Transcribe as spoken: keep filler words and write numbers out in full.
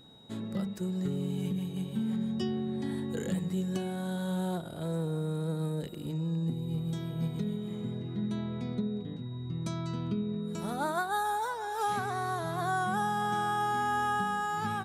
Patuloy rendilah ini.